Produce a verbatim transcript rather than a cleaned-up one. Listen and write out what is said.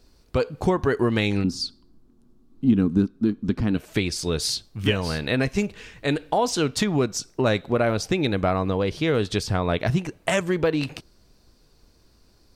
But corporate remains, you know, the, the, the kind of faceless villain. Yes. And I think, and also too, what's like, what I was thinking about on the way here is just how, like, I think everybody